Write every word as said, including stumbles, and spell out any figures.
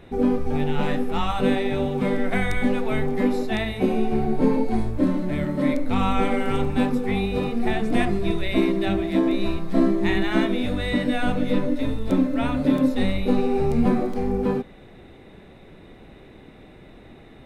When I thought I overheard a worker say, every car on that street has that U A W B, and I'm U A W too, I'm proud to say.